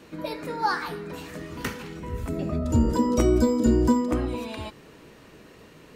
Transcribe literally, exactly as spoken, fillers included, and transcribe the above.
It's white.